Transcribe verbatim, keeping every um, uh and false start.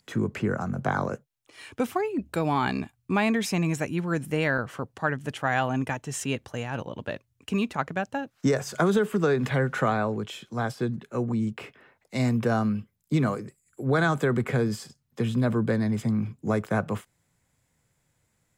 to appear on the ballot. Before you go on, my understanding is that you were there for part of the trial and got to see it play out a little bit. Can you talk about that? Yes, I was there for the entire trial, which lasted a week. And, um, you know, went out there because there's never been anything like that before.